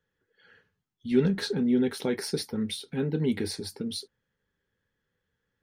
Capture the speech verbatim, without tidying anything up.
Unix and Unix-like systems and Amiga systems